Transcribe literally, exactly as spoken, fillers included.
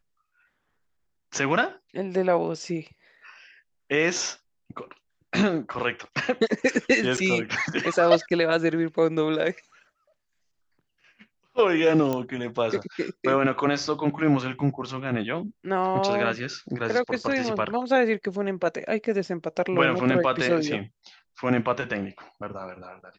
¿Segura? El de la voz, sí. Es cor- correcto. Es Sí, correcto. esa voz que le va a servir para un doblaje. Oiga, no, ¿qué le pasa? Pero bueno, con esto concluimos el concurso, gané yo. Muchas No, gracias, gracias creo que por estuvimos. participar. Vamos a decir que fue un empate. Hay que desempatarlo en Bueno, fue un otro empate, episodio. sí, fue un empate técnico, verdad, verdad, verdad.